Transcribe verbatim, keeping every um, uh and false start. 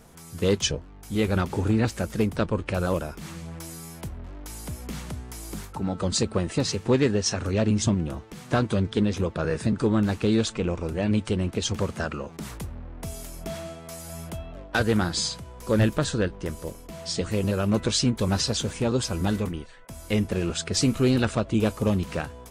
De hecho, llegan a ocurrir hasta treinta por cada hora. Como consecuencia se puede desarrollar insomnio, tanto en quienes lo padecen como en aquellos que lo rodean y tienen que soportarlo. Además, con el paso del tiempo, se generan otros síntomas asociados al mal dormir, entre los que se incluyen la fatiga crónica,